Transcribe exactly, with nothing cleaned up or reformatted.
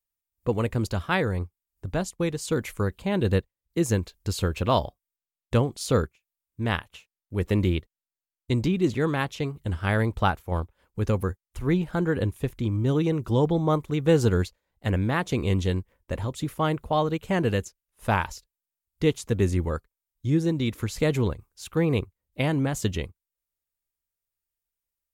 But when it comes to hiring, the best way to search for a candidate isn't to search at all. Don't search, match with Indeed. Indeed is your matching and hiring platform with over three hundred fifty million global monthly visitors and a matching engine that helps you find quality candidates fast. Ditch the busy work. Use Indeed for scheduling, screening, and messaging.